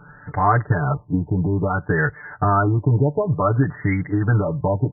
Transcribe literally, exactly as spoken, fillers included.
podcast. You can do that there. Uh, you can get that budget sheet, even that budget